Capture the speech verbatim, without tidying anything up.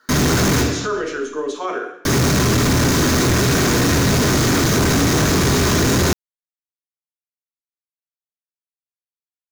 Skirmishers grows hotter.